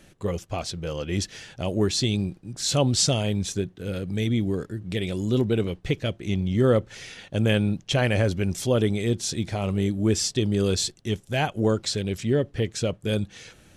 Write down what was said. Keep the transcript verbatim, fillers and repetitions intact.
growth possibilities. Uh, we're seeing some signs that uh, maybe we're getting a little bit of a pickup in Europe. And then China has been flooding its economy with stimulus. If that works and if Europe picks up, then